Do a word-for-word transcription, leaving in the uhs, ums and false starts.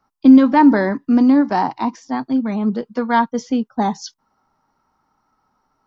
In November, "Minerva" accidentally rammed the "Rothesay"-class.